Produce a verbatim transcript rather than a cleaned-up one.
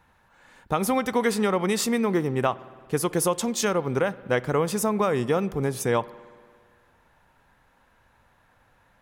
방송을 듣고 계신 여러분이 시민 농객입니다. 계속해서 청취자 여러분들의 날카로운 시선과 의견 보내주세요.